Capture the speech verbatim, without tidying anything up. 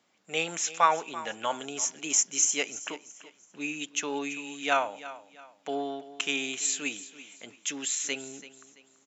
Names found in the nominees' list this year include Wee Cho Yaw, Poh Kay Swee, and Choo Seng